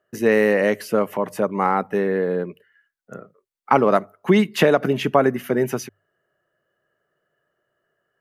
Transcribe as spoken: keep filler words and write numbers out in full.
ex forze armate. Allora, qui c'è la principale differenza